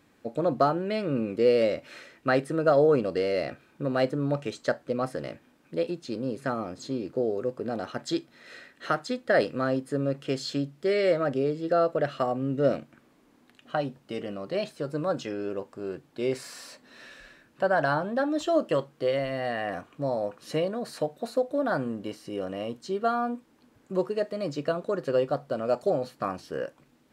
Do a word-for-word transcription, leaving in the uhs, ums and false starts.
この盤面で、マイツムが多いので、マイツムも消しちゃってますね。で、いち、に、さん、よん、ご、ろく、なな、はち。はち体マイツム消して、まあ、ゲージがこれ半分入ってるので、必要ツムはじゅうろくです。ただ、ランダム消去って、もう性能そこそこなんですよね。一番僕がやってね、時間効率が良かったのがコンスタンス。